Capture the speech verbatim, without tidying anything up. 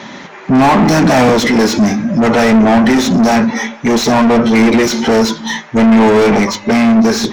Not that I was listening, but I noticed that you sounded really stressed when you were explaining the